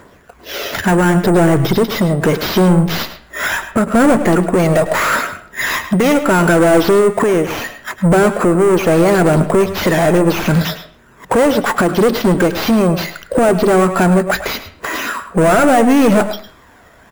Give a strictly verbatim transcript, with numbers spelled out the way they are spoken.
Abantu bagira ekiniga kingi bakaba batarikwenda kufa birukanga baza orukwezi bakubuuza yaba nkwekirara obuzima kwezi kukagira ekiniga kingi kwagira wakame kuti wababiiha